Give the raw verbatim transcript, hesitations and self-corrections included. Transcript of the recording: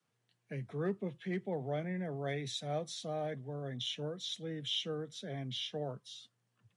A group of people running a race outside wearing short sleeved shirts and shorts.